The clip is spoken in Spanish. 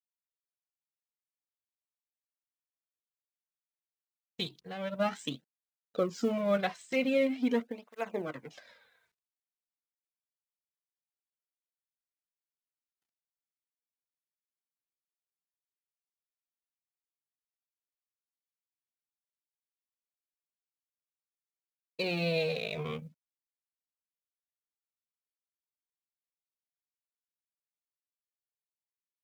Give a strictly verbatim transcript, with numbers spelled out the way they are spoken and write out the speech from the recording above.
Sí, la verdad sí. Consumo las series y las películas de Marvel. Eh,